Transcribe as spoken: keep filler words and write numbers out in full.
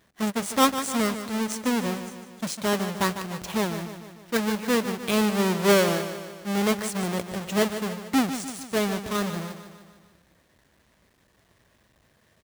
As the stock snapped in his fingers, he started back in terror, for he heard an angry roar, and the next minute a dreadful beast sprang upon him.